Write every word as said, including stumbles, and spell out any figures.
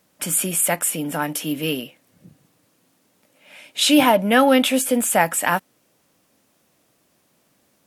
to see sex scenes on T V. She had no interest in sex after